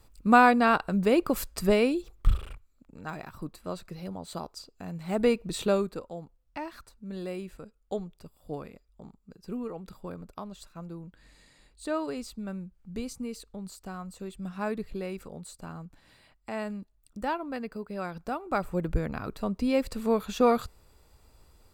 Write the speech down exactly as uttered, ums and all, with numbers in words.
Maar na een week of twee, nou ja goed, was ik het helemaal zat. En heb ik besloten om echt mijn leven om te gooien. Om het roer om te gooien, om het anders te gaan doen. Zo is mijn business ontstaan, zo is mijn huidige leven ontstaan. En daarom ben ik ook heel erg dankbaar voor de burn-out. Want die heeft ervoor gezorgd